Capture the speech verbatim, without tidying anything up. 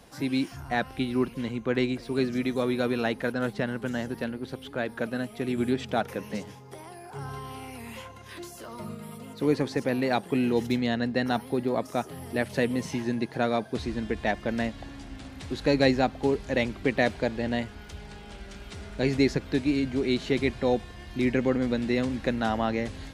किसी भी ऐप की ज़रूरत नहीं पड़ेगी। सो इस वीडियो को अभी का भी लाइक कर देना और चैनल पर नए हैं तो चैनल को सब्सक्राइब कर देना। चलिए वीडियो स्टार्ट करते हैं। सो सबसे पहले आपको लॉबी में आना है, देन आपको जो आपका लेफ्ट साइड में सीज़न दिख रहा होगा आपको सीज़न पे टैप करना है। उसका गाइस आपको रैंक पे टैप कर देना है। गाइस देख सकते हो कि जो एशिया के टॉप लीडर बोर्ड में बंदे हैं उनका नाम आ गया है।